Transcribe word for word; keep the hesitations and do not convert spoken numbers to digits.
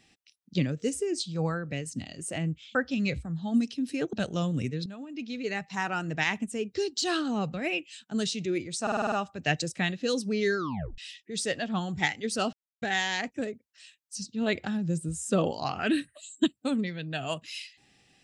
you know, this is your business, and working it from home, it can feel a bit lonely. There's no one to give you that pat on the back and say, good job, right? Unless you do it yourself, but that just kind of feels weird. If you're sitting at home, patting yourself back, like, you're like, oh, this is so odd. I don't even know.